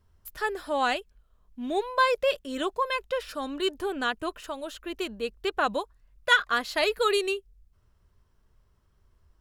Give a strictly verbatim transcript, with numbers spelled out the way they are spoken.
স্থান হওয়ায় মুম্বাইতে এরকম একটা সমৃদ্ধ নাটক সংস্কৃতি দেখতে পাবো তা আশাই করিনি!